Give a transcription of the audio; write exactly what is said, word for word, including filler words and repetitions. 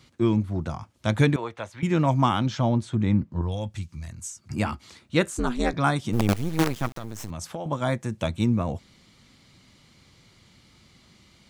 irgendwo da. Dann könnt ihr euch das Video nochmal anschauen zu den Raw Pigments. Ja, jetzt nachher gleich in dem Video, ich habe da ein bisschen was vorbereitet, da gehen wir auch